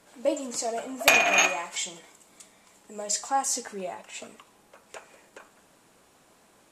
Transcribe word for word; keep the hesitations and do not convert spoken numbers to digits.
Baking soda and vinegar reaction. The most classic reaction.